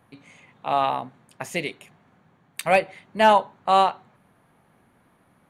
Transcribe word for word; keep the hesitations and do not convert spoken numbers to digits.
uh, acidic. All right. Now, uh,